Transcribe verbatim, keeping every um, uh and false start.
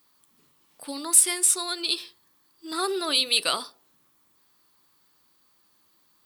この戦争に何の意味が？